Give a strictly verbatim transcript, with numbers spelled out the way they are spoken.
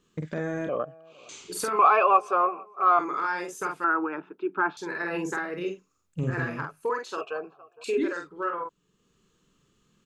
Or... So I also, um, I suffer with depression and anxiety, mm-hmm. and I have four children, two that are grown.